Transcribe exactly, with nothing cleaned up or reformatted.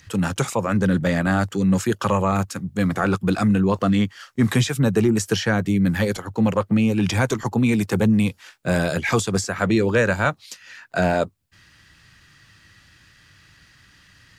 أنها تحفظ عندنا البيانات، وأنه في قرارات بما يتعلق بالأمن الوطني. يمكن شفنا دليل استرشادي من هيئة الحكومة الرقمية للجهات الحكومية لتبني الحوسبة السحابية وغيرها.